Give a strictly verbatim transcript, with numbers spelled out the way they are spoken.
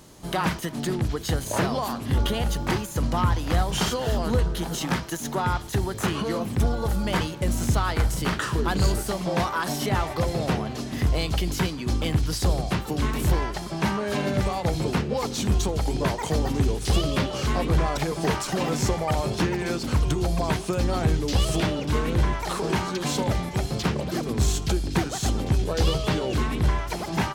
got to do with yourself. Can't you be somebody else? Sure. Look at you, described to a T. You're a fool of many in society. I know some more, I shall go on and continue in the song. Fool, fool. Man, I don't know what you talking about, calling me a fool. I've been out here for twenty some odd years, doing my thing. I ain't no fool, man. Crazy or something? I'm gonna stick this right up your